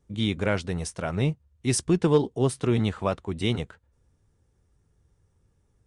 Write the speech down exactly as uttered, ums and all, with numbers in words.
многие граждане страны испытывал острую нехватку денег,